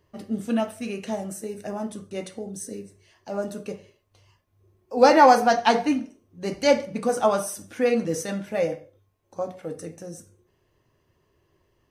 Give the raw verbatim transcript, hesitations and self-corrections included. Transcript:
ngifuna kufika ekhaya safe. I want to get home safe. I want to get when I was but I think the third because I was praying the same prayer. God protect us.